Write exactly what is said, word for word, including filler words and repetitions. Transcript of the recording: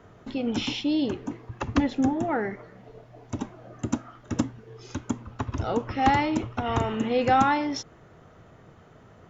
Freaking sheep. There's more. Okay. Um. Hey guys.